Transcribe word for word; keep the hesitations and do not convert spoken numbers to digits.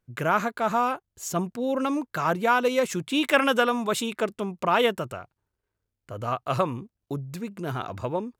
ग्राहकः सम्पूर्णं कार्यालयशुचीकरणदलं वशीकर्तुं प्रायतत, तदा अहम् उद्विग्नः अभवम्।